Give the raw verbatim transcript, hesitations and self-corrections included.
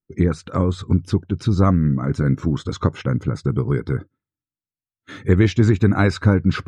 erst aus und zuckte zusammen, als sein Fuß das Kopfsteinpflaster berührte. Er wischte sich den eiskalten